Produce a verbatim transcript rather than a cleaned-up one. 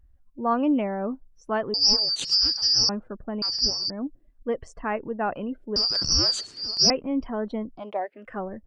Long and narrow, slightly long for plenty of room, lips tight without any fluid, bright and intelligent, and dark in color.